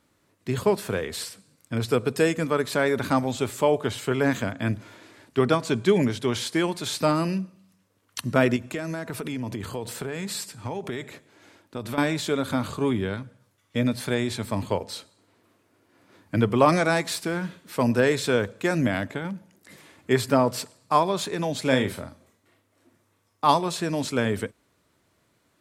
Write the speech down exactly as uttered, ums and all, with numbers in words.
die God vreest. En dus dat betekent wat ik zei, dan gaan we onze focus verleggen. En door dat te doen, dus door stil te staan bij die kenmerken van iemand die God vreest, hoop ik dat wij zullen gaan groeien in het vrezen van God. En de belangrijkste van deze kenmerken is dat alles in ons leven, alles in ons leven